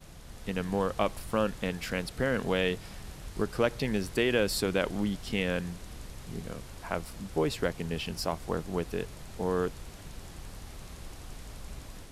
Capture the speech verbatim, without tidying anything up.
in a more upfront and transparent way, we're collecting this data so that we can, you know, have voice recognition software with it, or